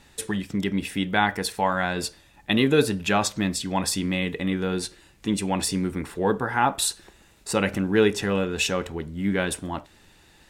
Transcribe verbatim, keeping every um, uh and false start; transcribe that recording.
where you can give me feedback as far as any of those adjustments you want to see made, any of those things you want to see moving forward perhaps, so that I can really tailor the show to what you guys want.